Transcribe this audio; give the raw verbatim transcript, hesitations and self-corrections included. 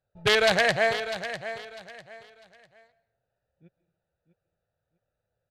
दे रहे हैं।